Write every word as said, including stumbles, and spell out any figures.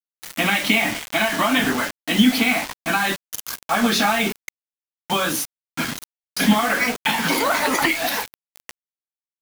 and I can, and I run everywhere, and you can't. And I, I wish I was smarter.